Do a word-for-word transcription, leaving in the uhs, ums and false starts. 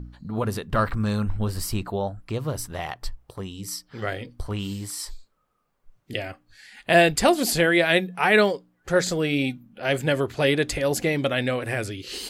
what is it? Dark Moon was a sequel. Give us that, please. Right. Please. Yeah. And Tales of Vesperia, I I don't personally, I've never played a Tales game, but I know it has a